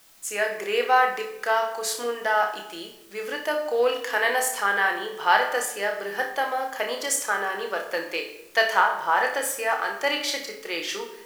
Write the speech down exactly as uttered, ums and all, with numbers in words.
स्य ग्रेवा डिप्का कुस्मुण्डा इति विवृतकोल् खननस्थानानि भारतस्य बृहत्तम खनिजस्थानानि वर्तन्ते तथा भारतस्य अन्तरिक्षचित्रेषु